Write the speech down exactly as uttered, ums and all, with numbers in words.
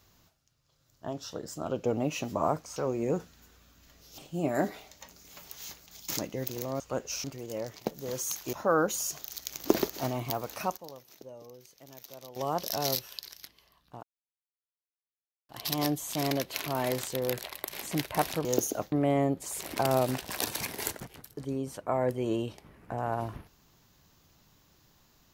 Actually, it's not a donation box. Show you. Here. My dirty lawn. But under there. This is a purse. And I have a couple of those. And I've got a lot of uh, hand sanitizer. Some peppermints. Mints. Um, these are the... Uh,